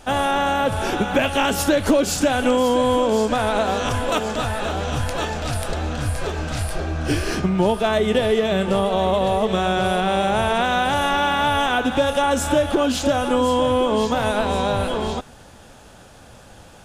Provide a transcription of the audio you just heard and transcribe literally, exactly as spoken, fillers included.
به قصد کشتن اومد مغیره نامد به قصد کشتن اومد